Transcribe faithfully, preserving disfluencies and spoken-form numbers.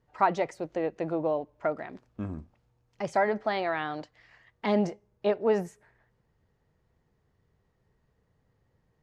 projects with the, the Google program. Mm-hmm. I started playing around, and it was